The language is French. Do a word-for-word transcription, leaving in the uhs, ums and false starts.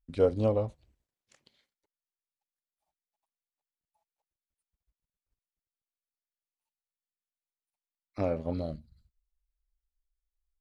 Qui va venir là? Ouais, vraiment.